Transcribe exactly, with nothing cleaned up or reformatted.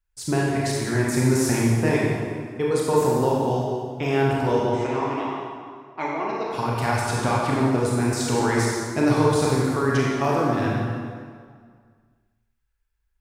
meant experiencing the same thing. It was both a local and global phenomenon. I wanted the podcast to document those men's stories in the hopes of encouraging other men